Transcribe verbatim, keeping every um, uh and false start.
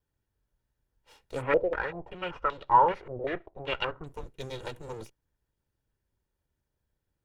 Der heutige Eigentümer stammt aus und lebt in, der alten, in den alten Bundesländern.